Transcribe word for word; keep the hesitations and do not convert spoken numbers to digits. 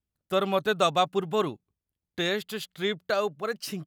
ଡାକ୍ତର ମତେ ଦବା ପୂର୍ବରୁ ଟେଷ୍ଟ ଷ୍ଟ୍ରିପ୍‌ଟା ଉପରେ ଛିଙ୍କ